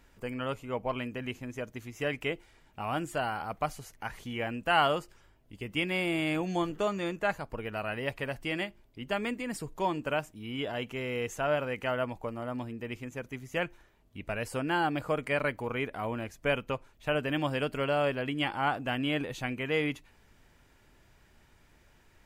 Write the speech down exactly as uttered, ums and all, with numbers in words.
tecnológico por la inteligencia artificial que avanza a pasos agigantados y que tiene un montón de ventajas, porque la realidad es que las tiene, y también tiene sus contras, y hay que saber de qué hablamos cuando hablamos de inteligencia artificial, y para eso nada mejor que recurrir a un experto. Ya lo tenemos del otro lado de la línea a Daniel Yankelevich.